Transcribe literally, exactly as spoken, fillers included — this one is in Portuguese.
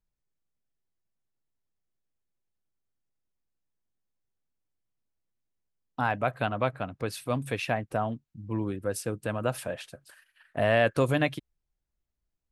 Ah, é bacana, bacana. Pois vamos fechar então. Blues vai ser o tema da festa. É, tô vendo aqui